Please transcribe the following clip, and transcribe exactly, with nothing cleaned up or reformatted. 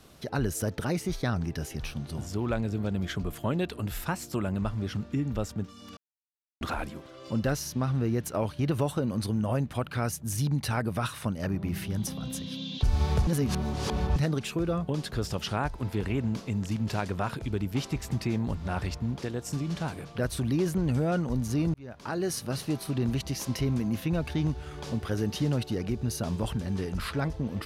Ja, alles. Seit dreißig Jahren geht das jetzt schon so. So lange sind wir nämlich schon befreundet und fast so lange machen wir schon irgendwas mit Radio. Und das machen wir jetzt auch jede Woche in unserem neuen Podcast Sieben Tage wach von R B B vierundzwanzig. Hendrik Schröder und Christoph Schrag und wir reden in Sieben Tage wach über die wichtigsten Themen und Nachrichten der letzten sieben Tage. Dazu lesen, hören und sehen wir alles, was wir zu den wichtigsten Themen in die Finger kriegen und präsentieren euch die Ergebnisse am Wochenende in schlanken und